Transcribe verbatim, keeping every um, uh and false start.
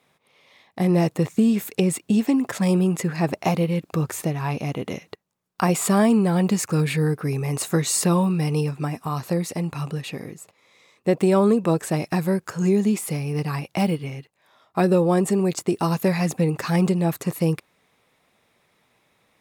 and that the thief is even claiming to have edited books that I edited. I sign non-disclosure agreements for so many of my authors and publishers that the only books I ever clearly say that I edited are the ones in which the author has been kind enough to think